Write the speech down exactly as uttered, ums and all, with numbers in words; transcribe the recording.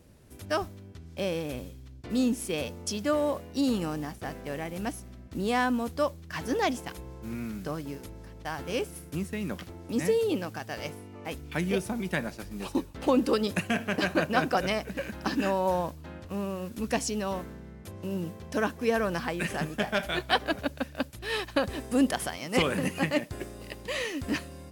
と、えー、民生児童委員をなさっておられます宮本和成さんという方です。民生委員の方ですね。民生委員の方です。はい、俳優さんみたいな写真ですけど本当になんかね、あのーうん、昔の、うん、トラック野郎の俳優さんみたい文太さんやね。そうだね